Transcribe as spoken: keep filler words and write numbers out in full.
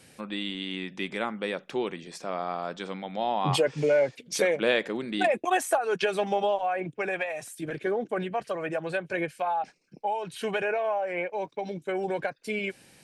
uno dei, dei gran bei attori, ci stava Jason Momoa, Jack Black, Jack sì. Black, quindi... Beh, com'è stato Jason Momoa in quelle vesti? Perché comunque ogni volta lo vediamo sempre che fa o il supereroe o comunque uno cattivo.